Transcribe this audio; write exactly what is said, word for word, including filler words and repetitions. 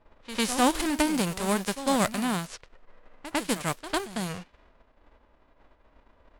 She saw him bending toward the floor and asked, "Have you dropped something?"